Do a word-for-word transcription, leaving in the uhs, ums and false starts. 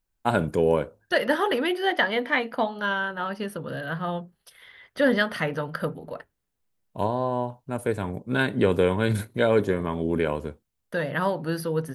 它很多哎。对，然后里面就在讲一些太空啊，然后一些什么的，然后就很像台中科博馆。哦，那非常，那有的人会应该会觉得蛮无聊的。对，然后我不是说我只